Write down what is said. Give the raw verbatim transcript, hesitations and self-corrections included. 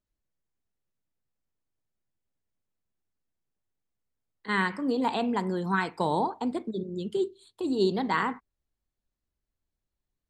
À, có nghĩa là em là người hoài cổ, em thích nhìn những cái cái gì nó đã